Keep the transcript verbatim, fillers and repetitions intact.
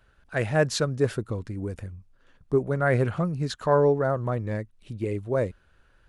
I had some difficulty with him, but when I had hung his cowl round my neck, he gave way.